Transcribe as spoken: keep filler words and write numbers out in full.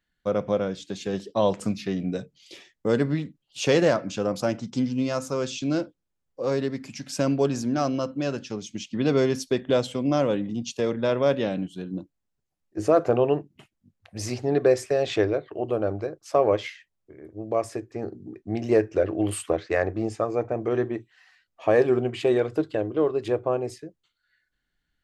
Para para işte şey altın şeyinde. Böyle bir şey de yapmış adam. Sanki İkinci Dünya Savaşı'nı öyle bir küçük sembolizmle anlatmaya da çalışmış gibi de böyle spekülasyonlar var. İlginç teoriler var yani üzerine. Zaten onun zihnini besleyen şeyler o dönemde savaş, bu bahsettiğin milliyetler, uluslar. Yani bir insan zaten böyle bir hayal ürünü bir şey yaratırken bile orada cephanesi